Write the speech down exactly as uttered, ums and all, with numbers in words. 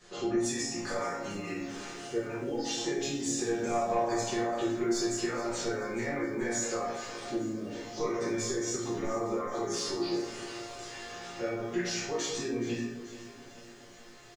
publicistika i uopšte čini se da balkanski rat i Prvi svjetski rat nemaju mjesta u kolektivnoj svijesti srpskog naroda koje se služuju. Pričaš početi jednu